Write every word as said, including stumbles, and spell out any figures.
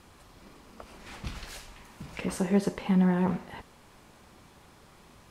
Okay, so here's a panorama